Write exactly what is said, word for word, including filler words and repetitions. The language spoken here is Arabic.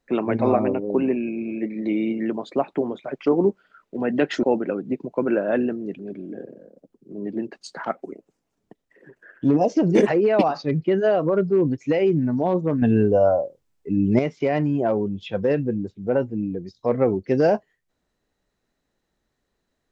لما يطلع منك ما كل اللي لمصلحته ومصلحة شغله، وما يدكش مقابل، او يديك مقابل اقل من ال- من اللي انت تستحقه يعني. للأسف دي حقيقة، وعشان كده برضو بتلاقي إن معظم ال- الناس يعني أو الشباب اللي في البلد اللي بيتخرج وكده